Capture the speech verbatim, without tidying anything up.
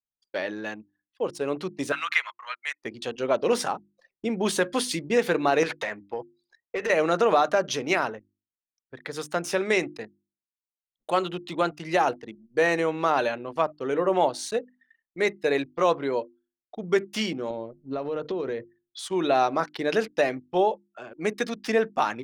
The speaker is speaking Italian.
Spellen. Forse non tutti sanno che, ma probabilmente chi ci ha giocato lo sa, in bus è possibile fermare il tempo ed è una trovata geniale, perché sostanzialmente quando tutti quanti gli altri, bene o male, hanno fatto le loro mosse, mettere il proprio cubettino lavoratore sulla macchina del tempo, ehm, mette tutti nel pani